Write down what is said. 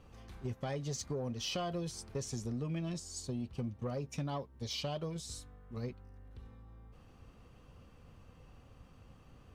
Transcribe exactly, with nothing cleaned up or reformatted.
If I just go on the shadows, this is the luminous, so you can brighten out the shadows, right?